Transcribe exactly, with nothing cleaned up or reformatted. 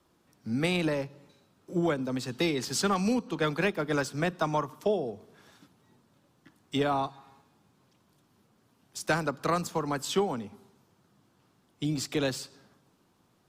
meele uuendamise teel. See sõna muutuge on kreeka keeles metamorfoo ja see tähendab transformatsiooni. Inglise keeles